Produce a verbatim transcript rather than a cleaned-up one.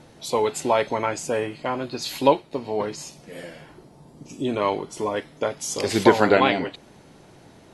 So it's like when I say kind of just float the voice, yeah. you know, it's like that's a, it's a different dynamic. Language.